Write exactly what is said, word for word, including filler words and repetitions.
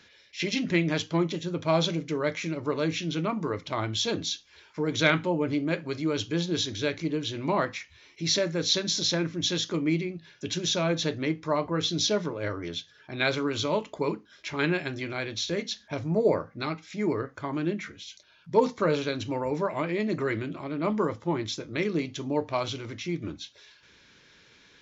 Xi Jinping has pointed to the positive direction of relations a number of times since. For example, when he met with U S business executives in March, he said that since the San Francisco meeting, the two sides had made progress in several areas, and as a result, quote, China and the United States have more, not fewer, common interests. Both presidents, moreover, are in agreement on a number of points that may lead to more positive achievements.